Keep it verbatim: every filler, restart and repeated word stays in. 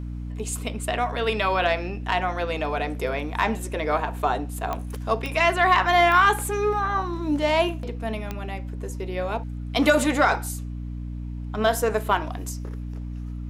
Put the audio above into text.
these things. I don't really know what I'm, I don't really know what I'm doing. I'm just gonna go have fun, so. Hope you guys are having an awesome um, day, depending on when I put this video up. And don't do drugs, unless they're the fun ones.